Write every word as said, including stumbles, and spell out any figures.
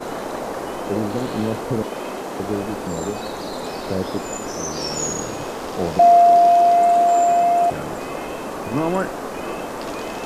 O yüzden üniversitede gitmedi. Gerçek oldu. Yani. Ama